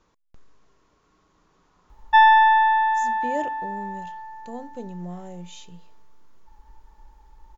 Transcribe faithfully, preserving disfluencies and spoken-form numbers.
сбер умер тон понимающий